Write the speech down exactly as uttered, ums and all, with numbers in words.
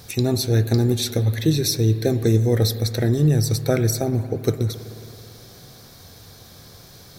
финансово-экономического кризиса и темпы его распространения застали самых опытных